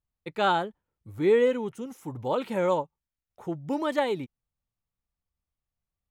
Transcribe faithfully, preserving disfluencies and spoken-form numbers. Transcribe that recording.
काल वेळेर वचून फुटबॉल खेळ्ळो. खुब्ब मजा आयली.